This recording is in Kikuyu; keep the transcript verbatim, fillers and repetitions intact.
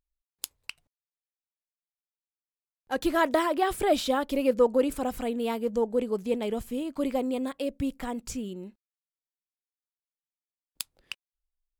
Kiganda gĩa Fresha kĩrĩ Gĩthũngũri barabara-inĩ ya Gĩthũngũri gũthiĩ Nairobi kũrigania na A P Canteen.